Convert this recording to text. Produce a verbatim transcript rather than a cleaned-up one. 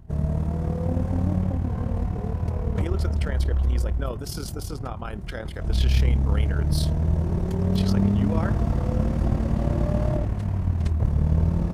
He looks at the transcript and he's like, no, this is this is not my transcript. This is Shane Brainerd's. She's like, you are?